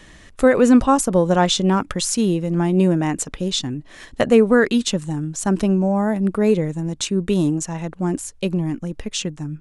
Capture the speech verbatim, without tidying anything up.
For it was impossible that I should not perceive in my new emancipation that they were each of them something more and greater than the two beings I had once ignorantly pictured them.